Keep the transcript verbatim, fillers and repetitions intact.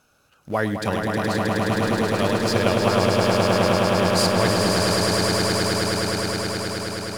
Why are you telling me? Why did you say that?